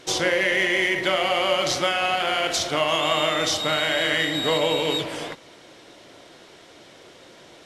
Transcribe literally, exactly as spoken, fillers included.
Say, does that star-spangled